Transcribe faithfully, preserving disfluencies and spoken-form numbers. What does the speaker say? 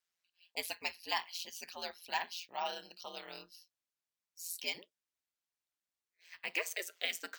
It's like my flesh. It's the colour of flesh rather than the colour of skin. I guess it's it's the